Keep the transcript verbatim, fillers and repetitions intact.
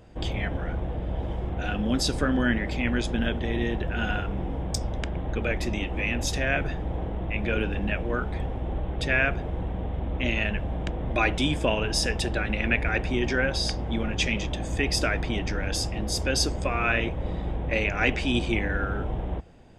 camera. Um, once the firmware on your camera has been updated, um, go back to the Advanced tab and go to the Network tab, and by default it's set to dynamic I P address. You want to change it to fixed I P address and specify a I P here